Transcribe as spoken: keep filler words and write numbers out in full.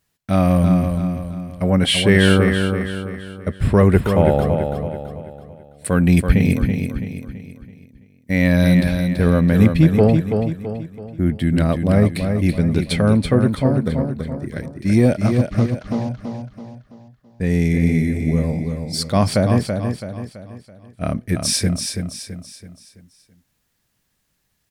Um, I want to share a protocol for knee pain. And there are many people who do not like even the term protocol, they don't like the idea of a protocol. They will scoff at it. Um, it's